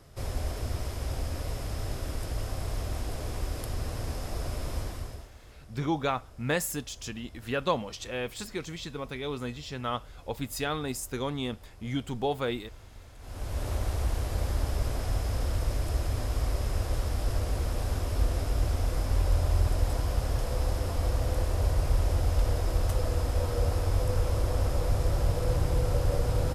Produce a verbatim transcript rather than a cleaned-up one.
Druga, message, czyli wiadomość. E, wszystkie oczywiście te materiały znajdziecie na oficjalnej stronie YouTube'owej